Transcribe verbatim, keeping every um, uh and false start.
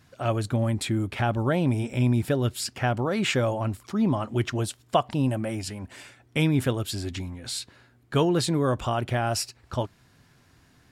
I was going to Cabaret Me, Amy Phillips' cabaret show on Fremont, which was fucking amazing. Amy Phillips is a genius. Go listen to her podcast called